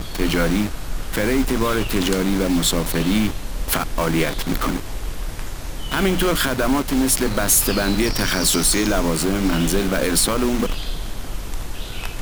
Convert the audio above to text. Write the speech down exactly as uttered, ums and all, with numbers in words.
تجاری، فریت بار تجاری و مسافری فعالیت میکنه. همینطور خدماتی مثل بسته‌بندی تخصصی لوازم منزل و ارسال اون